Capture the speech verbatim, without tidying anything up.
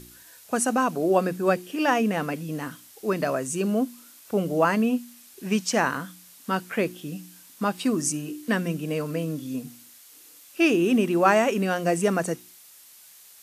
kwa sababu wamepewa kila aina ya majina: uenda wazimu, punguani, vichaa, makreki, mafyuzi na mengineyo mengi. Hii ni riwaya inayoangazia matatizo